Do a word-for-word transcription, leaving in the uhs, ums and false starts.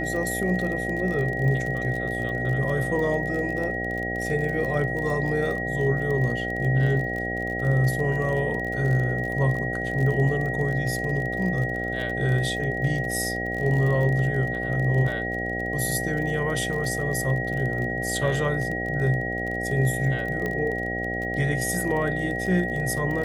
Optimizasyon tarafında da bunu çok yapıyorlar. Yani bir iPhone aldığında seni bir iPod almaya zorluyorlar. Ne bileyim. Evet. Ee, sonra o e, kulaklık, şimdi onların koyduğu ismi unuttum da evet. e, şey Beats onları aldırıyor. Evet. Yani o evet. o sistemini yavaş yavaş sana sattırıyor. Yani şarj evet. aletini de seni sürüklüyor. Evet. O gereksiz maliyeti insanlar